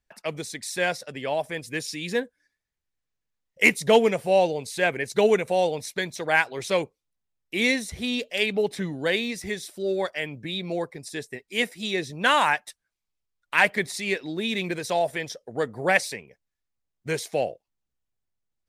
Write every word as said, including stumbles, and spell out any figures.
of the success of the offense this season, it's going to fall on seven. It's going to fall on Spencer Rattler. So is he able to raise his floor and be more consistent? If he is not, I could see it leading to this offense regressing this fall.